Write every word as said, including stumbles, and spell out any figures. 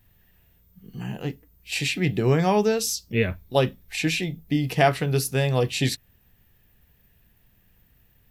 like, should she be doing all this? Yeah. Like, should she be capturing this thing? Like, she's